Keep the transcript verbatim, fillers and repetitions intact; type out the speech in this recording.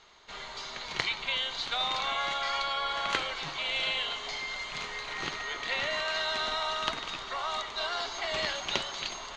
We can start again with help from the heavens.